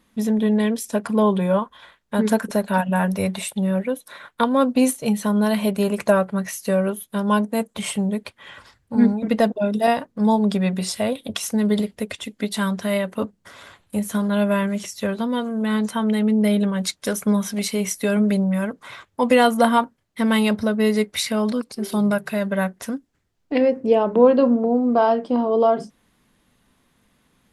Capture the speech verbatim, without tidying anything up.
Bizim düğünlerimiz takılı oluyor. Yani Hı. takı takarlar diye düşünüyoruz. Ama biz insanlara hediyelik dağıtmak istiyoruz. Yani magnet düşündük. Hı Hmm, hı. Bir de böyle mum gibi bir şey. İkisini birlikte küçük bir çantaya yapıp insanlara vermek istiyoruz. Ama yani tam da emin değilim açıkçası. Nasıl bir şey istiyorum bilmiyorum. O biraz daha hemen yapılabilecek bir şey olduğu için son dakikaya bıraktım. Evet ya, bu arada mum belki havalar